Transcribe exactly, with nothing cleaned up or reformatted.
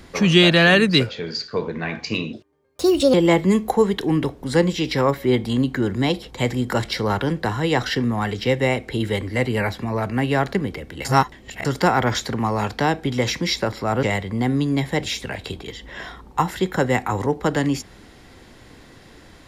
hüceyrələridir. T hüceyrələrinin COVID on doqquza necə cavab verdiyini görmək tədqiqatçıların daha yaxşı müalicə və peyvəndlər yaratmalarına yardım edə bilər. Hazırda araşdırmalarda Birləşmiş Ştatların şəhərindən min nəfər iştirak edir. Afrika və Avropadan isə